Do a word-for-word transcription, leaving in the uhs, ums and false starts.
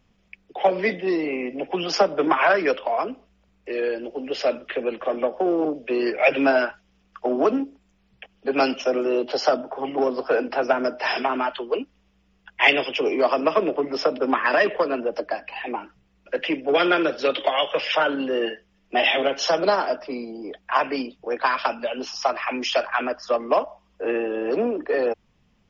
ኮቪድ ንኩሉ ሰብ ብማዕረዮ ተቆን ንኩሉ ሰብ ክብል ከለኹ ብዕድመ እውን ብመንፅር ተሰብ ክህልዎ ዝኽእል ተዛመድቲ ሕማማት እውን ዓይነ ክትርእዮ ከለኹ ንኩሉ ሰብ ብማዕራይ ኮነን ዘጠቃዕ ሕማም እቲ ብዋናነት ዘጥቅዖ ክፋል ናይ ሕብረተሰብና እቲ ዓብይ ወይ ከዓ ካብ ልዕሊ ስልሳ ሓሙሽተ ዓመት ዘሎ